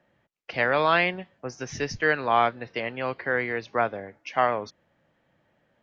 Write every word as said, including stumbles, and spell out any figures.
Caroline was the sister-in-law of Nathanael Currier's brother, Charles.